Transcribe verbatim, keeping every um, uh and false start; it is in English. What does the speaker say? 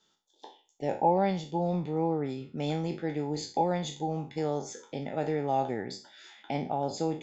The Orange Boom Brewery mainly produce Orange Boom Pils and other lagers, and also